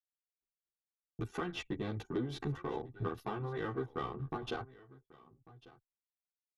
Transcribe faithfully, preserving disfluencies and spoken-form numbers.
The French began to lose control and were finally overthrown by Japan.